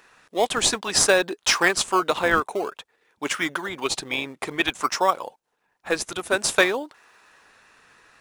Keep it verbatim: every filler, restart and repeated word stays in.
Walter simply said, transferred to higher court, which we agreed was to mean committed for trial. Has the defense failed?